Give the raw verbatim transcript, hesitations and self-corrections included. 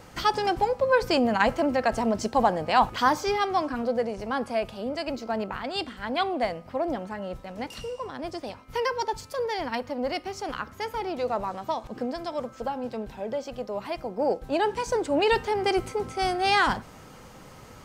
사주면 뽕 뽑을 수 있는 아이템들까지 한번 짚어봤는데요. 다시 한번 강조드리지만 제 개인적인 주관이 많이 반영된 그런 영상이기 때문에 참고만 해주세요. 생각보다 추천드리는 아이템들이 패션 액세서리류가 많아서 금전적으로 부담이 좀 덜 되시기도 할 거고, 이런 패션 조미료템들이 튼튼해야